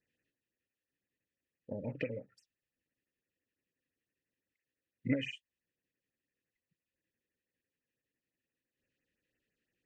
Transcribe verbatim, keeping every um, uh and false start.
أو أكتر وقت. ماشي.